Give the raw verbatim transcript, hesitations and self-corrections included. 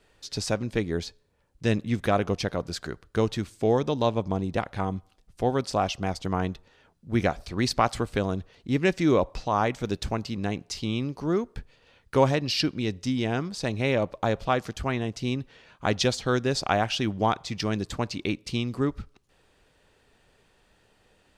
to seven figures, then you've got to go check out this group. Go to fortheloveofmoney.com forward slash mastermind. We got three spots we're filling. Even if you applied for the twenty nineteen group, go ahead and shoot me a D M saying, hey, I applied for twenty nineteen. I just heard this. I actually want to join the twenty eighteen group.